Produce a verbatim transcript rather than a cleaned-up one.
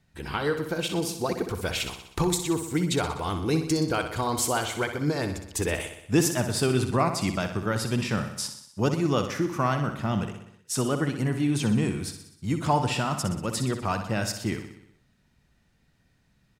You can hire professionals like a professional. Post your free job on linkedin dot com slash recommend today. This episode is brought to you by Progressive Insurance. Whether you love true crime or comedy, celebrity interviews or news, you call the shots on what's in your podcast queue.